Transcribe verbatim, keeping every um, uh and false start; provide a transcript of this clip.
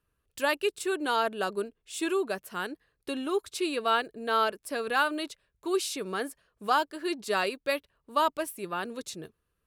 ٹرٛکہِ چھُ نار لگُن شروٗع گژھان تہٕ لوٗکھ چھِ یِوان نار ژھیوراونٕچ کوٗششہِ منٛز واقعہٕچ جایہِ پٮ۪ٹھ واپس یِوان وٕچھنہٕ۔